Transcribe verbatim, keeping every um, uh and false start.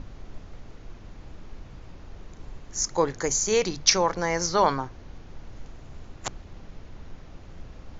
сколько серий черная зона